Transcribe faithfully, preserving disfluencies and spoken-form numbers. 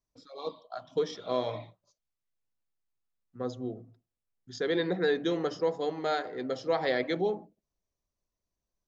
اتصالات هتخش اه مظبوط. في سبيل ان احنا نديهم مشروع، فهم المشروع هيعجبهم